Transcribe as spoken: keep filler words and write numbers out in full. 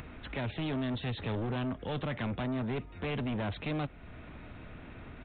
calcillonenses que auguran otra campaña de pérdidas. ¿Qué